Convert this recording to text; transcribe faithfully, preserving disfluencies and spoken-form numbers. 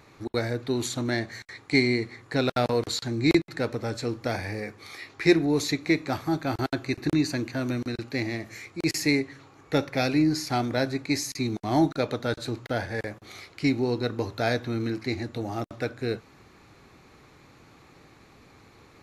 हुआ है तो उस समय के कला और संगीत का पता चलता है। फिर वो सिक्के कहाँ कहाँ कितनी संख्या में मिलते हैं, इससे तत्कालीन साम्राज्य की सीमाओं का पता चलता है कि वो अगर बहुतायत में मिलते हैं तो वहाँ तक